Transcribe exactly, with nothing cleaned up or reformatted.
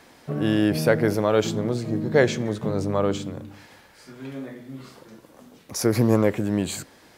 и всякой замороченной музыки. Какая еще музыка у нас замороченная? Современная академическая. Современная академическая.